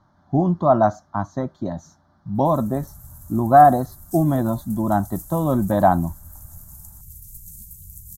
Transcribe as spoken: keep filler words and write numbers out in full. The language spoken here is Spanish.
junto a las acequias, bordes, lugares húmedos durante todo el verano.